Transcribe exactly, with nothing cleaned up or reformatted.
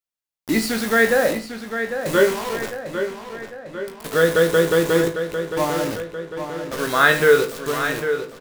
Easter's a great day. Easter's a great day. Very long, great day. Very long, great day. Great, great, great, great, great, great, great, great, great, great, great, great. Reminder that, reminder that.